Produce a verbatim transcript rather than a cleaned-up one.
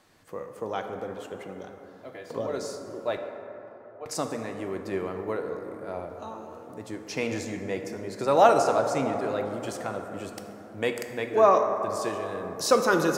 for, for lack of a better description of that. Okay, so but, what is, like, what's something that you would do? I mean, what, uh, uh, that you, changes you'd make to the music? Because a lot of the stuff I've seen you do, like, you just kind of, you just make, make the, well, the decision. And sometimes it's